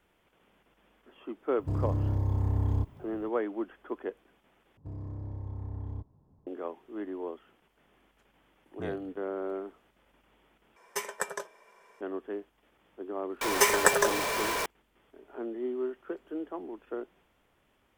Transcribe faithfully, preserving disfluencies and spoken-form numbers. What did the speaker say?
a superb cross, and in the way Woods took it, goal really was, yeah. and uh, penalty. The guy was really and he was tripped and tumbled. So